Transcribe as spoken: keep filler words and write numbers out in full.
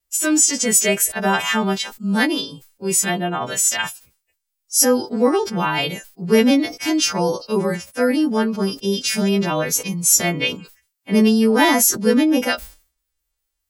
some statistics about how much money we spend on all this stuff. So worldwide, women control over thirty-one point eight trillion dollars in spending. And in the U S, women make up